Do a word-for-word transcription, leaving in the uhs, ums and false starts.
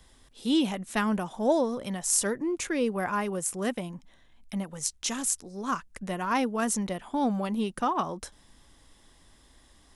He had found a hole in a certain tree where I was living, and it was just luck that I wasn't at home when he called.